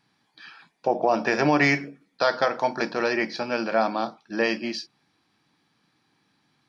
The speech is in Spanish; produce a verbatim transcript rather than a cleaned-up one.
Poco antes de morir, Tucker completó la dirección del drama "Ladies